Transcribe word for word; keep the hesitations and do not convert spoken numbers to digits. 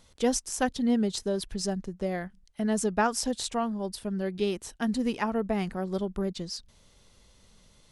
just such an image those presented there, and as about such strongholds from their gates unto the outer bank are little bridges.